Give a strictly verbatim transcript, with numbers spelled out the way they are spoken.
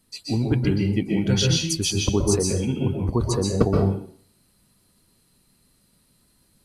unbedingt den Unterschied zwischen Prozenten und Prozentpunkten.